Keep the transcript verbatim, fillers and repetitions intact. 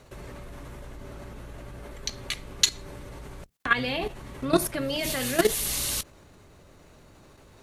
عليه نص كمية الرز